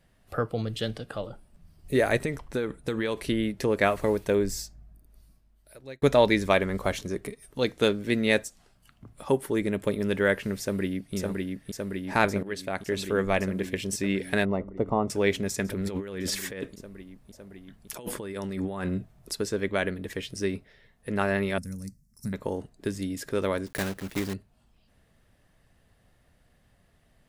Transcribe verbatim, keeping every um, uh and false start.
purple magenta color. Yeah, I think the the real key to look out for with those, like with all these vitamin questions, it, like the vignettes, hopefully going to point you in the direction of somebody, you know, somebody, somebody having somebody, risk factors somebody, for a vitamin somebody, deficiency, somebody, and then like the constellation of symptoms somebody, will really just fit somebody, somebody, hopefully only one specific vitamin deficiency, and not any other like clinical disease, because otherwise it's kind of confusing.